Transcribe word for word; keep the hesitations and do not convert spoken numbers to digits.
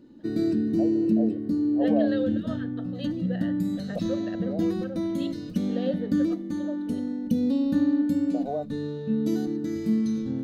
لكن لو اللي هو التقليدي بقى هتروح تقابله كل مره دي لازم تبقى بطوله طويله. ما هو